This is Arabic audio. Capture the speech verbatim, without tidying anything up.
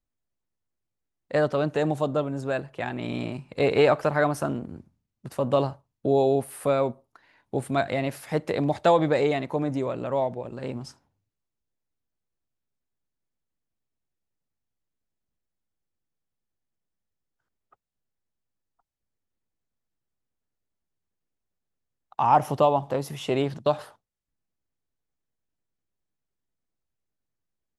ايه ده؟ طب انت ايه مفضل بالنسبه لك يعني؟ ايه ايه اكتر حاجه مثلا بتفضلها؟ و- وفي وفي ما- يعني في حته المحتوى بيبقى ايه؟ يعني كوميدي ولا رعب ولا ايه مثلا؟ عارفه طبعا، بتاع يوسف الشريف ده تحفه.